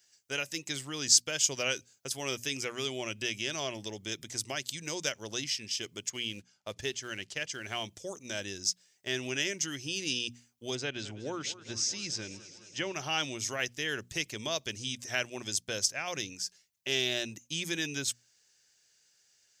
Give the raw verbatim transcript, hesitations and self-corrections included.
that I think is really special. That I, that's one of the things I really want to dig in on a little bit, because, Mike, you know that relationship between a pitcher and a catcher and how important that is. And when Andrew Heaney was at his worst this season, Jonah Heim was right there to pick him up, and he had one of his best outings. And even in this